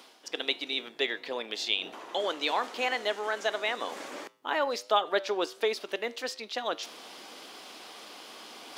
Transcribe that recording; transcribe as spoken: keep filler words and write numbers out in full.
It's going to make you an even bigger killing machine. Oh, and the arm cannon never runs out of ammo. I always thought Retro was faced with an interesting challenge.